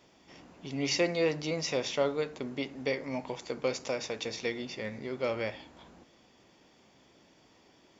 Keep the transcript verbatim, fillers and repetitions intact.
in recent years jeans have struggled to beat back more comfortable styles such as leggings and yoga wear